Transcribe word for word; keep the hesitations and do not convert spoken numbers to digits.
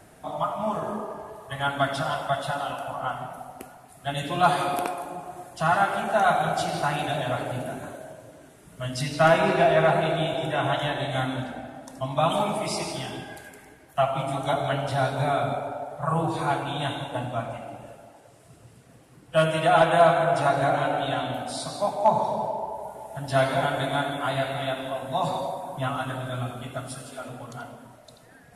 makmur dengan bacaan-bacaan Al-Quran. Dan itulah cara kita mencintai daerah kita. Mencintai daerah ini tidak hanya dengan membangun fisiknya, tapi juga menjaga ruhaniyah dan batin. Dan tidak ada penjagaan yang sekokoh penjagaan dengan ayat-ayat Allah yang ada di dalam kitab suci Al-Quran.